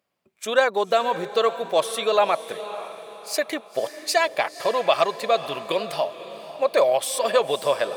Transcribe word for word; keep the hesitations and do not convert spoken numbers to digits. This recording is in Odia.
ଚୂରା ଗୋଦାମ ଭିତରକୁ ପଶିଗଲା ମାତ୍ରେ ସେଠି ପଚା କାଠରୁ ବାହାରୁଥିବା ଦୁର୍ଗନ୍ଧ ମୋତେ ଅସହ୍ୟ ବୋଧ ହେଲା।